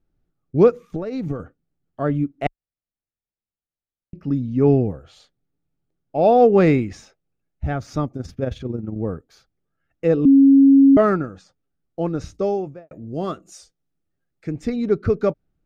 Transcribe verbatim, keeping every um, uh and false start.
What flavor are you adding? Yours. Always have something special in the works. At least burners on the stove at once. Continue to cook up